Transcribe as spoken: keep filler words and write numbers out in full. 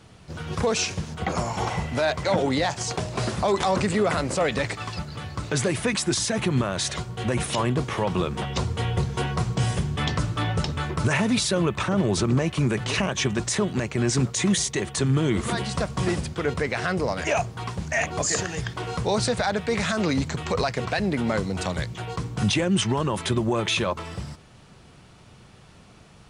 Push. Oh, there. Oh, yes. Oh, I'll give you a hand. Sorry, Dick. As they fix the second mast, they find a problem. The heavy solar panels are making the catch of the tilt mechanism too stiff to move. You might just have to need to put a bigger handle on it. Yeah. Excellent. Okay. Also, if it had a bigger handle, you could put, like, a bending moment on it. Gems run off to the workshop.